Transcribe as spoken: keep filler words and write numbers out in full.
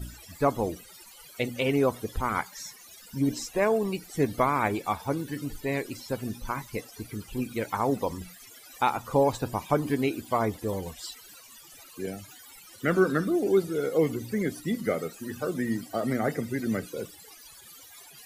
double in any of the packs, you would still need to buy one hundred thirty-seven packets to complete your album at a cost of one hundred eighty-five dollars. Yeah. Remember, remember what was the, oh, the thing that Steve got us. We hardly, I mean, I completed my set.